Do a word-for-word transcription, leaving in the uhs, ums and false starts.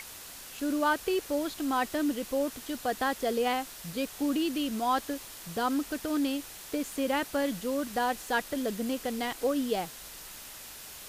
शुरुआती postmortem report च पता चलेआ ऐ जे कुड़ी दी मौत दम घटोने ते सिरै पर जोरदार सट्ट लग्गने कन्नै होई ऐ।